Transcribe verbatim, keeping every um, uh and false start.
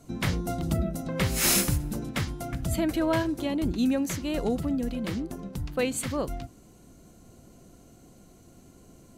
샘표와 함께하는 이명숙의 오 분 요리는 페이스북